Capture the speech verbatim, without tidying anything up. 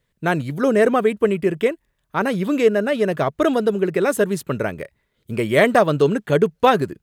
நான் இவ்ளோ நேரமா வெயிட் பண்ணிட்டு இருக்கேன், ஆனா இவங்க என்னன்னா எனக்கு அப்புறம் வந்தவங்களுக்கெல்லாம் சர்வீஸ் பண்றாங்க. இங்க ஏன்டா வந்தோம்னு கடுப்பாகுது.